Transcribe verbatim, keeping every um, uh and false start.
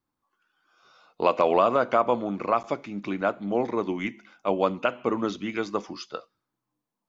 La teulada acaba amb un ràfec inclinat molt reduït aguantat per unes bigues de fusta.